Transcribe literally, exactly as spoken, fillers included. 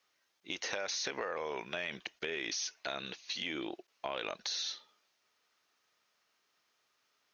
It has several named bays and few islands.